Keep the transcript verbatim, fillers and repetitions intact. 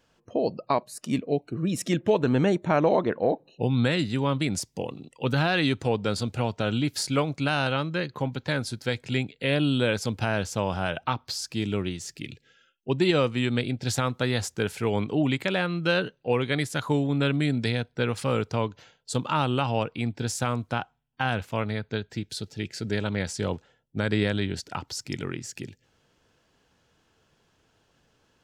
podd, Upskill och Reskill-podden med mig Per Lager och... Och mig Johan Winsborn. Och det här är ju podden som pratar livslångt lärande, kompetensutveckling eller som Per sa här, Upskill och Reskill. Och det gör vi ju med intressanta gäster från olika länder, organisationer, myndigheter och företag som alla har intressanta erfarenheter, tips och tricks att dela med sig av när det gäller just Upskill och Reskill.